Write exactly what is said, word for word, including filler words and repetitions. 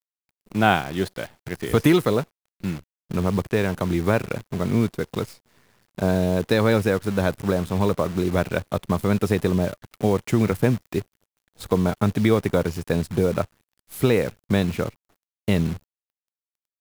Nej, just det. Precis. För tillfället. Mm. De här bakterierna kan bli värre. De kan utvecklas. Uh, T H L säger också att det här är ett problem som håller på att bli värre. Att man förväntar sig till och med att år tjugohundrafemtio så kommer antibiotikaresistens döda fler människor än